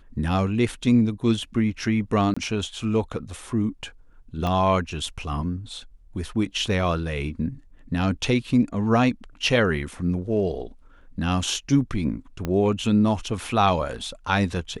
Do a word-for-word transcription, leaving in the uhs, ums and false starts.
now lifting the gooseberry tree branches to look at the fruit, large as plums, with which they are laden, now taking a ripe cherry from the wall, now stooping towards a knot of flowers, either to